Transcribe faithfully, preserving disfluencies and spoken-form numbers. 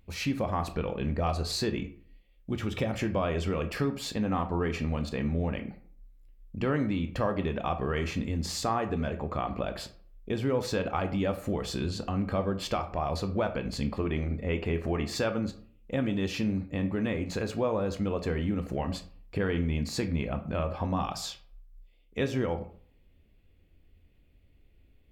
Shifa Hospital in Gaza City, which was captured by Israeli troops in an operation Wednesday morning. During the targeted operation inside the medical complex, Israel said I D F forces uncovered stockpiles of weapons, including A K forty-sevens, ammunition, and grenades, as well as military uniforms carrying the insignia of Hamas. Israel